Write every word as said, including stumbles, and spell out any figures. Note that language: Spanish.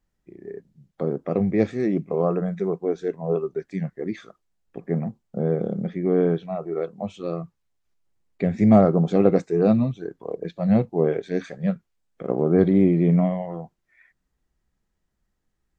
eh, pa- para un viaje y probablemente pues, puede ser uno de los destinos que elija. ¿Por qué no? Eh, México es una ciudad hermosa que encima, como se habla castellano, se- pues, español, pues es genial. Para poder ir y no